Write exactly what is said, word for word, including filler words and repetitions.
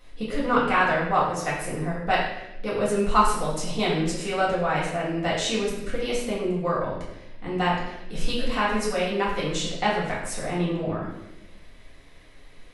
He could not gather what was vexing her, but it was impossible to him to feel otherwise than that she was the prettiest thing in the world, and that if he could have his way, nothing should ever vex her any more.